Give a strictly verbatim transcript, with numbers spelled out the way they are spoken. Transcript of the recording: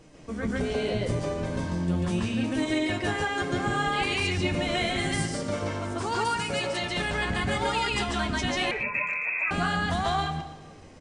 Forget. Don't even think about the days you miss. Of course things are different, I know you don't like change.